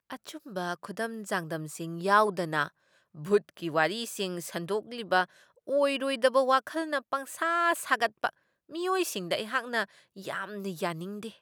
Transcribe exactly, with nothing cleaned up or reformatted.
ꯑꯆꯨꯝꯕ ꯈꯨꯗꯝ ꯆꯥꯡꯗꯝꯁꯤꯡ ꯌꯥꯎꯗꯅ ꯚꯨꯠꯀꯤ ꯋꯥꯔꯤꯁꯤꯡ ꯁꯟꯗꯣꯛꯂꯤꯕ ꯑꯣꯏꯔꯣꯏꯗꯕ ꯋꯥꯈꯜꯅ ꯄꯪꯁꯥ ꯁꯥꯒꯠꯄ ꯃꯤꯑꯣꯏꯁꯤꯡꯗ ꯑꯩꯍꯥꯛꯅ ꯌꯥꯝꯅ ꯌꯥꯅꯤꯡꯗꯦ ꯫